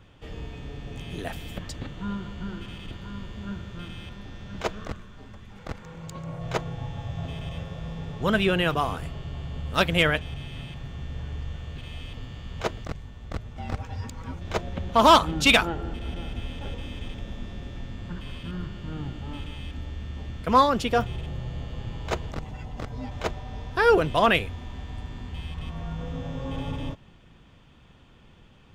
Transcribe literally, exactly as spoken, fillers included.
Left. One of you are nearby. I can hear it. Haha! Chica! Come on, Chica! Oh, and Bonnie!